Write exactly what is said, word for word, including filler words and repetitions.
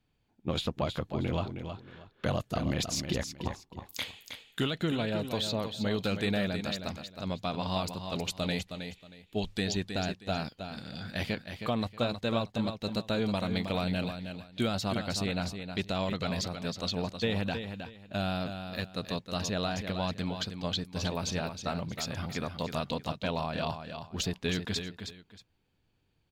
noissa paikkakunnilla pelataan mestiskiekkoa. Kyllä, kyllä. Ja tuossa kun me juteltiin eilen tästä tämän päivän haastattelusta, niin puhuttiin siitä, että ehkä kannattajat ei välttämättä tätä ymmärrä, minkälainen työnsarka siinä pitää organisaatiotasolla tehdä. Että tota, siellä ehkä vaatimukset on sitten sellaisia, että no miksei hankita tuota, tuota pelaajaa, kun sitten ykkös.